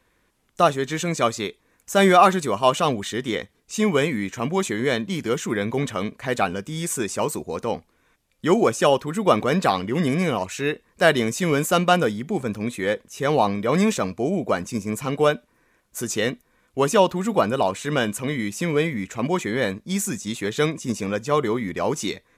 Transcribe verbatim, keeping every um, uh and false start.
大学之声消息，三月二十九号上午十点，新闻与传播学院立德树人工程开展了第一次小组活动，由我校图书馆馆长刘宁宁老师带领新闻三班的一部分同学前往辽宁省博物馆进行参观。此前，我校图书馆的老师们曾与新闻与传播学院一四级学生进行了交流与了解，